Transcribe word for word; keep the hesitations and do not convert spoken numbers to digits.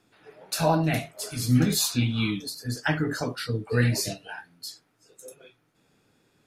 Tarneit is mostly used as agricultural grazing land.